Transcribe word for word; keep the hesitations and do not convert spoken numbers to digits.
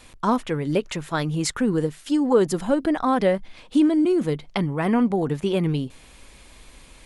After electrifying his crew with a few words of hope and ardor, he maneuvered and ran on board of the enemy.